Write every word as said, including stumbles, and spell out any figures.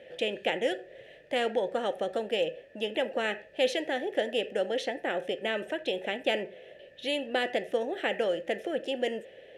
trên cả nước. Theo Bộ Khoa học và Công nghệ, những năm qua, hệ sinh thái khởi nghiệp đổi mới sáng tạo Việt Nam phát triển khá nhanh. Riêng ba thành phố Hà Nội, Thành phố Hồ Chí Minh